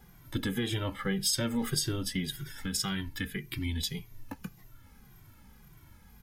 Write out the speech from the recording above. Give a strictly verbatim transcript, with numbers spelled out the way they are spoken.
The division operates several facilities for the scientific community.